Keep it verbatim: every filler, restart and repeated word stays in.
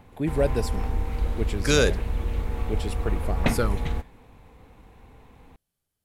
We've read this one, which is good, uh, which is pretty fun. So